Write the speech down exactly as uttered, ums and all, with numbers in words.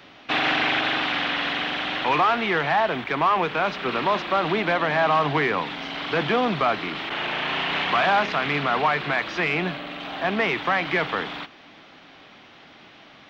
Hold on to your hat and come on with us for the most fun we've ever had on wheels, the Dune Buggy. By us, I mean my wife, Maxine, and me, Frank Gifford.